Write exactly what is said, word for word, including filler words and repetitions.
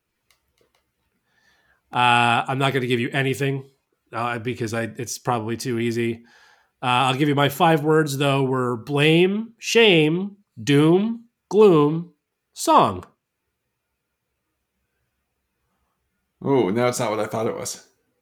Uh, I'm not going to give you anything uh, because I, it's probably too easy. Uh, I'll give you my five words, though, were blame, shame, doom, gloom, song. Oh, now it's not what I thought it was.